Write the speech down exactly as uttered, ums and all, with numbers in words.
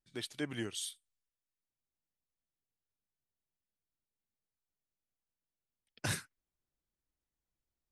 gerçekleştirebiliyoruz.